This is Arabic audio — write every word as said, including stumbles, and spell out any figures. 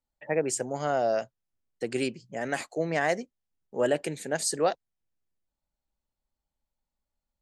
حاجه بيسموها تجريبي، يعني انا حكومي عادي ولكن في نفس الوقت